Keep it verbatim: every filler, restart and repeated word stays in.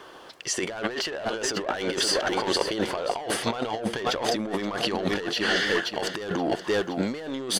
Ist egal, welche Adresse du eingibst, du kommst auf jeden Fall auf meine Homepage, auf die Moving Monkey Homepage, auf der du, auf der du mehr News